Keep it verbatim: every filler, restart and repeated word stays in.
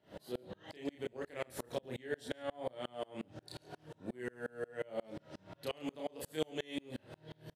So we've been working on for a couple of years now. Um, we're uh, done with all the filming.